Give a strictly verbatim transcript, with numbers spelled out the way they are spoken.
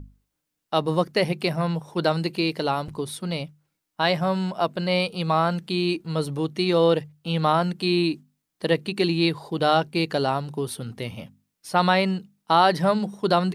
اب وقت ہے کہ ہم خداوند کے کلام کو سنیں۔ آئے ہم اپنے ایمان کی مضبوطی اور ایمان کی ترقی کے لیے خدا کے کلام کو سنتے ہیں۔ سامعین، آج ہم خداوند